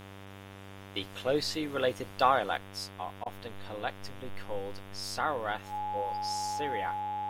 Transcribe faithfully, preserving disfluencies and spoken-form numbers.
The closely related dialects are often collectively called Sauereth or Syriac.